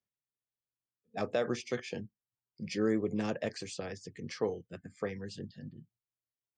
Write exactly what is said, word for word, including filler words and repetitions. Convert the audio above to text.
Without that restriction, the jury would not exercise the control that the framers intended.